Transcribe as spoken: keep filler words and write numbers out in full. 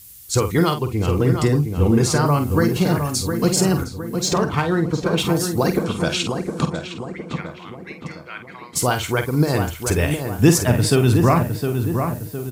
So if you're not looking on LinkedIn, you'll miss out on great candidates like Sandra. Start hiring professionals like a professional. Slash recommend today. This episode is brought.